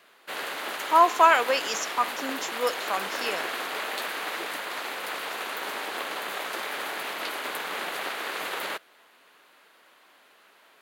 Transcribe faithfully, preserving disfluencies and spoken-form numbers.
How far away is Hawkinge Road from here?